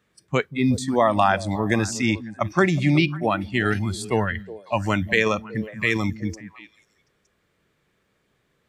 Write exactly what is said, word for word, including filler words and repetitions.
put into our lives, and we're going to see a pretty unique one here in the story of when Balaam, Balaam continued.